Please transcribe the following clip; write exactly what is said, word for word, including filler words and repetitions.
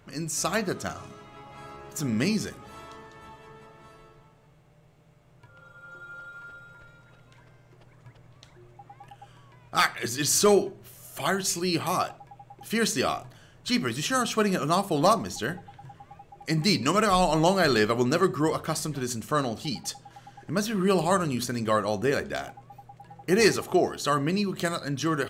inside the town. It's amazing. Ah, it's, it's so fiercely hot. Fiercely hot. Jeepers, you sure are sweating an awful lot, mister. Indeed, no matter how long I live, I will never grow accustomed to this infernal heat. It must be real hard on you standing guard all day like that. It is, of course. There are many who cannot endure the